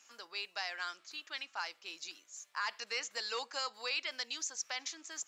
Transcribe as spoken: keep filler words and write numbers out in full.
the weight by around three hundred twenty-five kilograms. Add to this the low curb weight and the new suspension system